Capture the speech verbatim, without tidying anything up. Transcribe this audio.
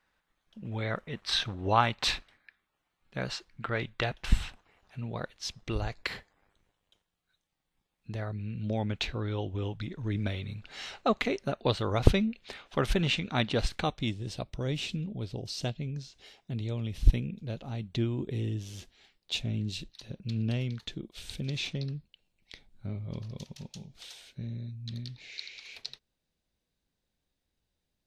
where it's white there's great depth, and where it's black there more material will be remaining. Okay, that was a roughing. For the finishing I just copy this operation with all settings, and the only thing that I do is change the name to finishing. Oh, finish.